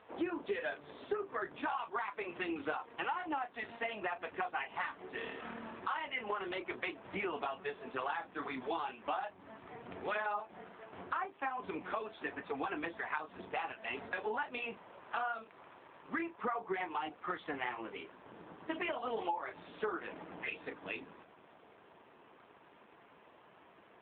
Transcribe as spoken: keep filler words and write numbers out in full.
You did a super job wrapping things up, and I'm not just saying that because I have to. I didn't want to make a big deal about this until after we won, but, well, I found some code snippets in one of Mister House's databanks that will let me, um, reprogram my personality to be a little more assertive, basically.